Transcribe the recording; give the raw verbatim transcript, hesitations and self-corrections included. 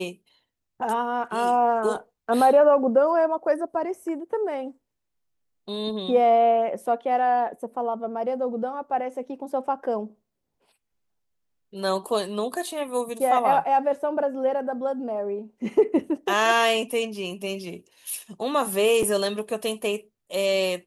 E A, a, o... a Maria do Algodão é uma coisa parecida também. Que Uhum. é, só que era, você falava Maria do Algodão aparece aqui com seu facão. Não, co- nunca tinha ouvido Que é, é, falar. é a versão brasileira da Blood Mary. Ah, entendi, entendi. Uma vez eu lembro que eu tentei.